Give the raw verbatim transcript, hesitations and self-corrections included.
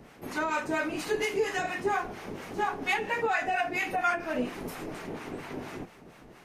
চ চ মিষ্টি দিয়ে যাবে চ চ পেনটা কই দাঁড়া পেনটা বার করি